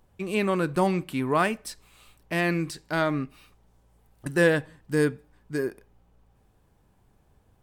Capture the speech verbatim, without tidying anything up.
in on a donkey, right? And um, the the the